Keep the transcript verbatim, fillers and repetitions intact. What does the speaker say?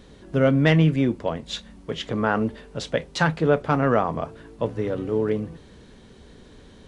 There are many viewpoints which command a spectacular panorama of the alluring